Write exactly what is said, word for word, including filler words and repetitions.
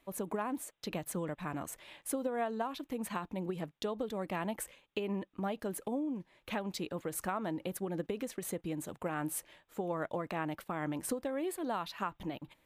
also grants to get solar panels. So there are a lot of things happening. We have doubled organics in Michael's own county of Roscommon. It's one of the biggest recipients of grants for organic farming. So there is a lot happening.